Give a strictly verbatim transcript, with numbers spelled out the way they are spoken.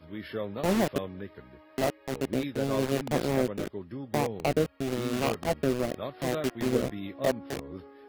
we shall not be found naked. But we that are in this tabernacle do groan, we burden, not for that we will be unclothed,